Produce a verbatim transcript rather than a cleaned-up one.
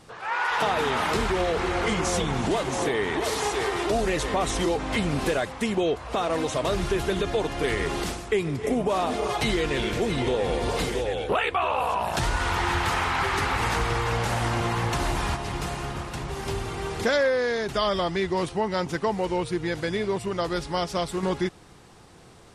Al puro y sin guantes. Un espacio interactivo para los amantes del deporte en Cuba y en el mundo. ¡Play ball! ¿Qué tal, amigos? Pónganse cómodos y bienvenidos una vez más a su noticiero